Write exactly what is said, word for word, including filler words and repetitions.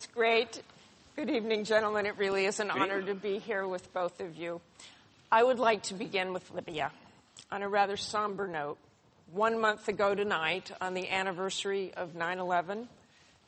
It's great. Good evening, gentlemen. It really is an honor to be here with both of you. I would like to begin with Libya on a rather somber note. One month ago tonight, on the anniversary of nine eleven,